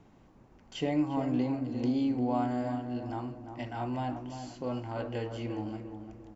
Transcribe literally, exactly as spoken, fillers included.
Cheang Hong Lim, Lee Wee Nam and Ahmad Sonhadji Mohamad